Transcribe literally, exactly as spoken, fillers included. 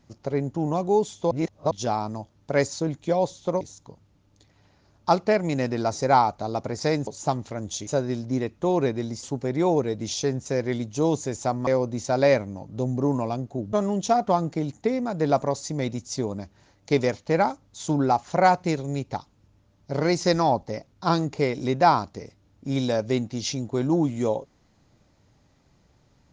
trentuno agosto a Giano, presso il chiostro. Al termine della serata, alla presenza San Francesco del direttore dell'Istituto Superiore di Scienze Religiose San Matteo di Salerno, Don Bruno Lancubo, ha annunciato anche il tema della prossima edizione, che verterà sulla fraternità. Rese note anche le date, il venticinque luglio